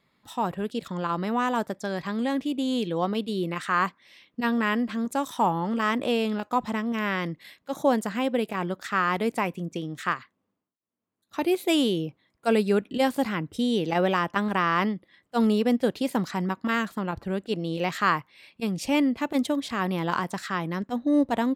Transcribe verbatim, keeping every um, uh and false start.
พอร์ตธุรกิจของเราไม่ว่าเราจะเจอทั้งเรื่องที่ดีหรือว่าไม่ดีนะคะดังนั้นทั้งเจ้าของร้านเองแล้วก็พนักงานก็ควรจะให้บริการลูกค้าด้วยใจจริงๆค่ะข้อที่สี่กลยุทธ์เลือกสถานที่และเวลาตั้งร้านตรงนี้เป็นจุดที่สำคัญมากๆสำหรับธุรกิจนี้เลยค่ะอย่างเช่นถ้าเป็นช่วงเช้าเนี่ยเราอาจจะขายน้ำเต้าหู้ปลาท่อง